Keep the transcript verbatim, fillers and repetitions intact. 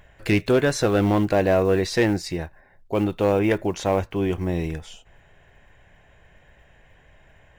La escritora se remonta a la adolescencia, cuando todavía cursaba estudios medios.